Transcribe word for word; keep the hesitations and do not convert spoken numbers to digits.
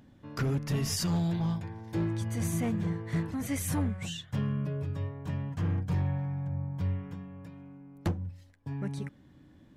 Côté sombre qui te saigne dans ses songes. Moi qui